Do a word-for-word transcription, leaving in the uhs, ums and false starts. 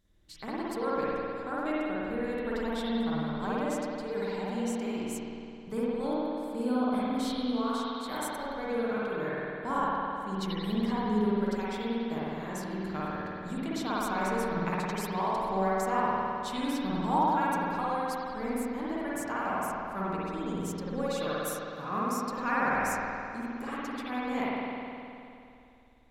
And absorbent, perfect for period protection from your lightest to your heaviest days. They look, feel, and machine wash just like regular underwear, but feature incognito protection that has you covered. You can shop sizes from extra small to four X L. Choose from all kinds of colors, prints, and different styles, from bikinis to boy shorts, thongs to high-rise. You've got to try it.